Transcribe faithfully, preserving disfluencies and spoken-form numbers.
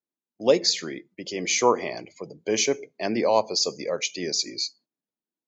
Lake Street became shorthand for the bishop and the office of the archdiocese.